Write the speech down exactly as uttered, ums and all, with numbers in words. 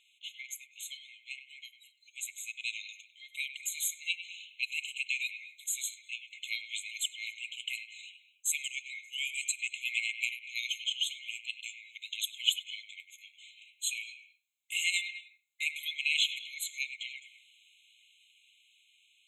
traits that we saw in the video were always exhibited and left to work out consistently. I think he can do that consistently with the Cowboys. That's where I think he can somewhat grow into becoming a better pass rusher, someone who can do more than just push the ball to the front. So, him in combination with Pascal Jones.